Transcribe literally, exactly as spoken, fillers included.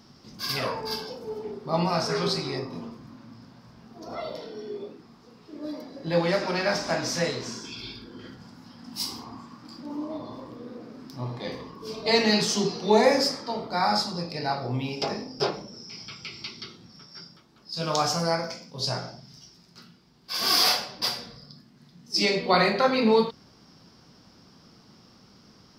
Bien, vamos a hacer lo siguiente. Le voy a poner hasta el seis. Ok. En el supuesto caso de que la vomite, se lo vas a dar, o sea, si en cuarenta minutos